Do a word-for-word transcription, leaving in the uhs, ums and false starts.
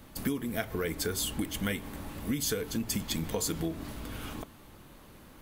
building apparatus which make research and teaching possible.